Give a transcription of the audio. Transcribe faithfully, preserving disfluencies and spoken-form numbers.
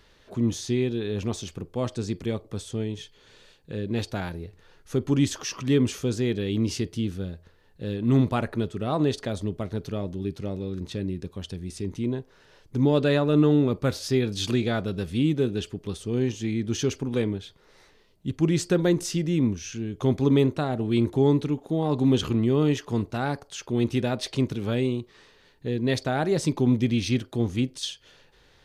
conhecer as nossas propostas e preocupações uh, nesta área. Foi por isso que escolhemos fazer a iniciativa uh, num parque natural, neste caso no Parque Natural do Litoral Alentejano e da Costa Vicentina, de modo a ela não aparecer desligada da vida, das populações e dos seus problemas. E por isso também decidimos complementar o encontro com algumas reuniões, contactos, com entidades que intervêm nesta área, assim como dirigir convites